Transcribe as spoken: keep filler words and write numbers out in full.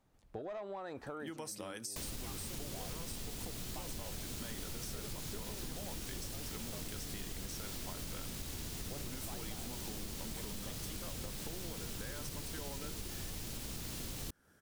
But what I want to encourage you to do slides. Is...